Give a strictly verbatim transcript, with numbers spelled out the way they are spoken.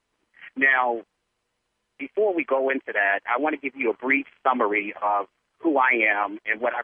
Now, before we go into that, I want to give you a brief summary of who I am and what I